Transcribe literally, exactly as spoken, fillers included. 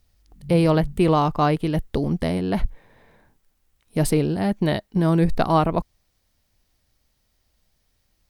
ei ole tilaa kaikille tunteille. Ja silleen, että ne, ne on yhtä arvokkaita.